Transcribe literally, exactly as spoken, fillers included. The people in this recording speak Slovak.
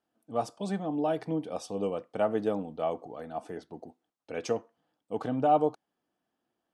vás pozývam lajknúť a sledovať pravidelnú dávku aj na Facebooku. Prečo? Okrem dávok